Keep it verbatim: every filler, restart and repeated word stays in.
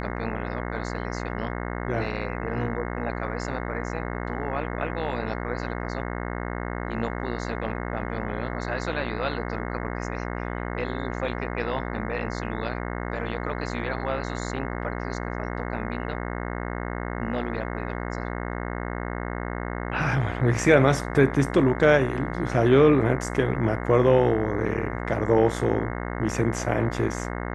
campeón goleador, pero se lesionó. Le Ya. dieron un golpe en la cabeza, me parece, o tuvo algo, algo en la cabeza le pasó y no pudo ser com- campeón goleador. O sea, eso le ayudó al de Toluca porque se- él fue el que quedó en vez en su lugar. Pero yo creo que si hubiera jugado esos cinco partidos que faltó Cambildo, no lo hubiera podido alcanzar. Ah, bueno, es que además Betis Toluca, y, o sea, yo la neta es que me acuerdo de Cardoso, Vicente Sánchez,